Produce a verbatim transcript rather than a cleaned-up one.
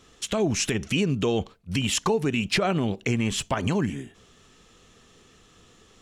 Está usted viendo Discovery Channel en español.